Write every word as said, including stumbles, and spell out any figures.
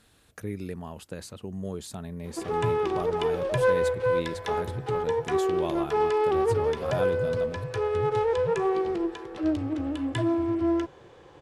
grillimausteissa sun muissa, niin niissä on niin varmaan joku seitsemänkymmentäviisi kahdeksankymmentä prosenttia suolaa, ja mä ajattelin, että se on ihan älytöntä, mutta